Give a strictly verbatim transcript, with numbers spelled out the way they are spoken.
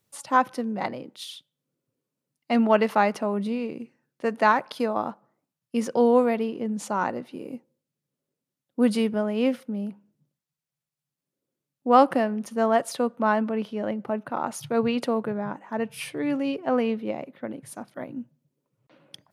have to manage. And what if I told you that that cure is already inside of you? Would you believe me? Welcome to the Let's Talk Mind Body Healing podcast, where we talk about how to truly alleviate chronic suffering.